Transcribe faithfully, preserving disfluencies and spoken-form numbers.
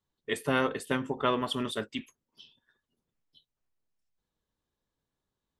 está, está enfocado más o menos al tipo.